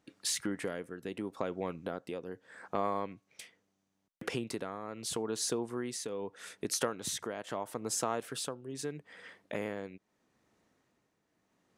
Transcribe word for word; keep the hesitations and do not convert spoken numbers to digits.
screwdriver. They do apply one, not the other. Um, painted on sort of silvery, so it's starting to scratch off on the side for some reason, and